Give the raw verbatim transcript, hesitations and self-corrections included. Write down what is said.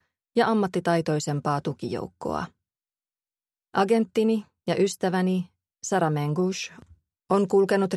ja ammattitaitoisempaa tukijoukkoa. Agenttini ja ystäväni Sara Mengush on kulkenut